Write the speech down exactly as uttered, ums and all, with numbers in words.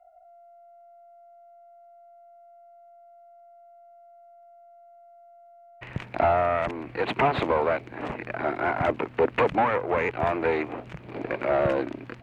Um, it's possible that uh, I would put more weight on the uh,